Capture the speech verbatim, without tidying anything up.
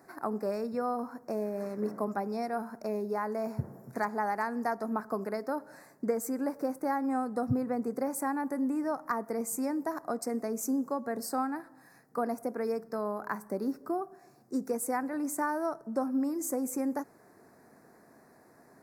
Aunque ellos, eh, mis compañeros, eh, ya les trasladarán datos más concretos, decirles que este año dos mil veintitrés se han atendido a trescientas ochenta y cinco personas con este proyecto Asterisco y que se han realizado dos mil seiscientas